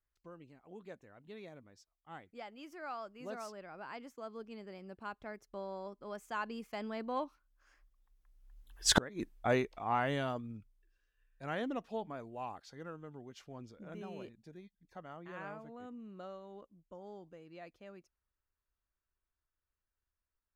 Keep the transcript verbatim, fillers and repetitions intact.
Birmingham. We'll get there. I'm getting ahead of myself. All right. Yeah, these are all these Let's, are all later on. But I just love looking at the name. The Pop-Tarts Bowl, the Wasabi Fenway Bowl. It's great. I I um, and I am gonna pull up my locks. I gotta remember which ones. Uh, no wait, did they come out yet? Alamo they... Bowl, baby. I can't wait. To...